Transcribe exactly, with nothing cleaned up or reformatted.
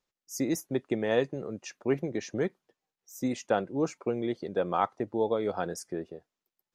Sie ist mit Gemälden und Sprüchen geschmückt, sie stand ursprünglich in der Magdeburger Johanneskirche.